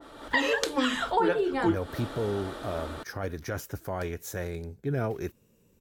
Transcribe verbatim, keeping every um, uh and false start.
you know, people um, try to justify it saying, you know, it